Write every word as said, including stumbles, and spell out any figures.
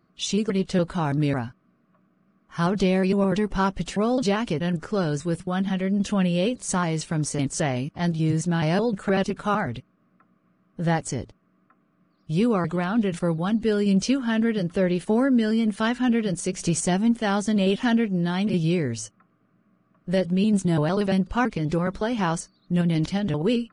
Shigerito Kamira. How dare you order Paw Patrol jacket and clothes with one hundred twenty-eight size from Sensei and use my old credit card? That's it. You are grounded for one billion two hundred thirty-four million five hundred sixty-seven thousand eight hundred ninety years. That means no event park indoor playhouse, no Nintendo Wii,